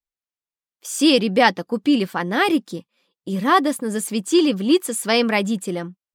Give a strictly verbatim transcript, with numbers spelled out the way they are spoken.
Все ребята купили фонарики и радостно засветили в лица своим родителям.